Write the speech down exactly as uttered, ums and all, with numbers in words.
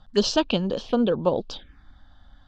The second thunderbolt.